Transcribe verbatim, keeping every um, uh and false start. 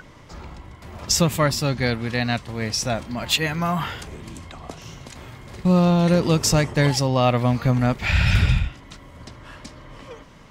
So far so good, we didn't have to waste that much ammo. But it looks like there's a lot of them coming up.